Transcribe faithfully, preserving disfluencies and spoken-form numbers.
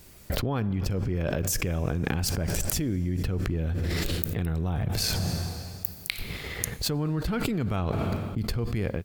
one, utopia at scale, and aspect two, utopia in our lives. So when we're talking about utopia at